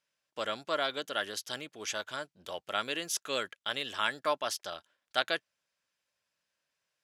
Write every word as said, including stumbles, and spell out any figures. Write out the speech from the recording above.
परंपरागत राजस्थानी पोशाखांत धोंपरामेरेन स्कर्ट आनी ल्हान टॉप आसता, ताका